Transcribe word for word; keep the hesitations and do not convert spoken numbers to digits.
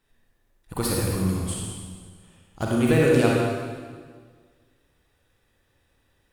E questo è vergognoso. Ad un livello di